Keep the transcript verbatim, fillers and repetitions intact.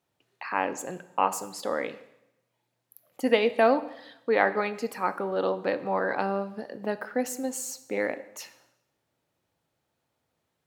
has an awesome story. Today, though, we are going to talk a little bit more of the Christmas spirit.